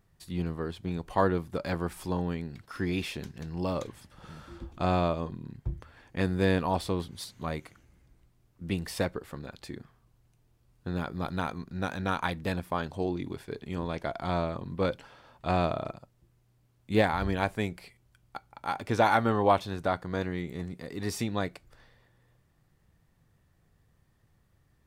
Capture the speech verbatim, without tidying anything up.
universe, being a part of the ever-flowing creation and love, um, and then also like being separate from that too, and not not not not, not identifying wholly with it. You know, like I um, but uh, yeah, I mean, I think because I, I, I remember watching this documentary, and it just seemed like